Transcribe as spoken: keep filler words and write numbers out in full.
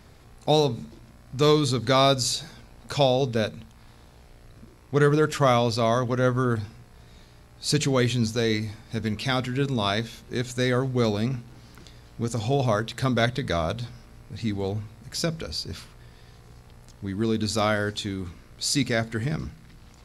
all of those of God's called, that whatever their trials are, whatever situations they have encountered in life, if they are willing with a whole heart to come back to God, that He will accept us if we really desire to seek after Him.